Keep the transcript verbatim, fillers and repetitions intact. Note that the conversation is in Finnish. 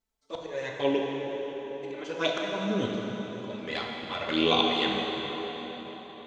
ohjaaja ollut tekemässä tai aivan muuta hommia Marvelilla aiemmin.